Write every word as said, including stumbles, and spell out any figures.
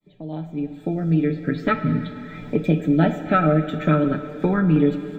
velocity of four meters per second, it takes less power to travel at four meters